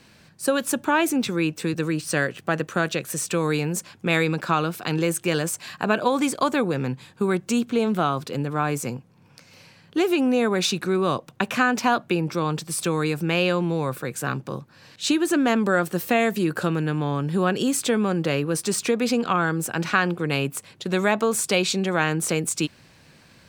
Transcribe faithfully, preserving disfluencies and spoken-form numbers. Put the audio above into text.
So it's surprising to read through the research by the project's historians, Mary McAuliffe and Liz Gillis, about all these other women who were deeply involved in the Rising. Living near where she grew up, I can't help being drawn to the story of May O'Moore, for example. She was a member of the Fairview Cumann na mBan who on Easter Monday was distributing arms and hand grenades to the rebels stationed around Saint Stephen's.